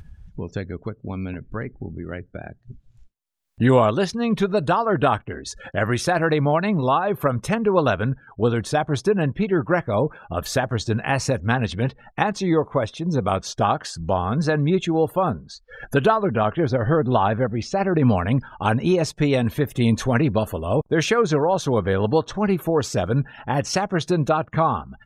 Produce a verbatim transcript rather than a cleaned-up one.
We'll take a quick one-minute break. We'll be right back. You are listening to The Dollar Doctors, every Saturday morning live from ten to eleven. Willard Saperston and Peter Greco of Saperston Asset Management answer your questions about stocks, bonds, and mutual funds. The Dollar Doctors are heard live every Saturday morning on E S P N fifteen twenty Buffalo. Their shows are also available twenty-four seven at saperston dot com